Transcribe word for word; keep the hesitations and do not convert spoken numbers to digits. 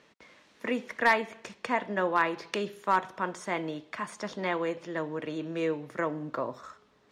Frithgraig Cernywiaid, Geuffordd Pontsenni, Castell Newydd Lowri, Myw, Frowngoch.